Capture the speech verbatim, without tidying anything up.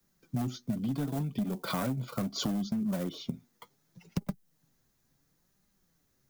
mussten wiederum die lokalen Franzosen weichen.